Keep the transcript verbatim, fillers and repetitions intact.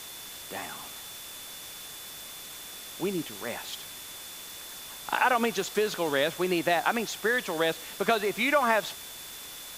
down. We need to rest. I don't mean just physical rest. We need that. I mean spiritual rest, because if you don't have